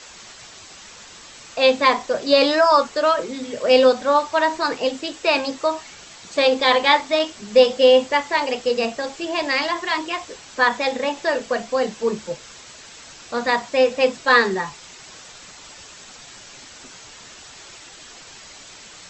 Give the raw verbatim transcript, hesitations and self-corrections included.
Exacto. Y el otro, el otro corazón, el sistémico, se encarga de, de que esta sangre que ya está oxigenada en las branquias pase al resto del cuerpo del pulpo. O sea, se, se expanda.